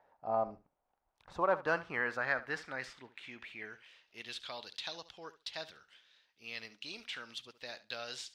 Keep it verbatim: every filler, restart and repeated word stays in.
Um, so what I've done here is I have this nice little cube here. It is called a teleport tether. And in game terms, what that does